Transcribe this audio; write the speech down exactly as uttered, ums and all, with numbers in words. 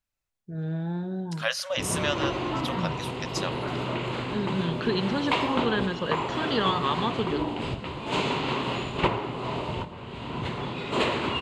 갈 어. 수만 있으면은 그쪽 가는 게 좋겠지 아무래도. 음음. 그 인턴십 프로그램에서 애플이랑 아마존 연